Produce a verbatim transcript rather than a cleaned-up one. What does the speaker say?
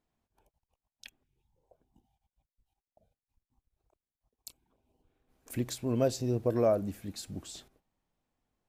Flixbus, non ho mai sentito parlare di Flixbus.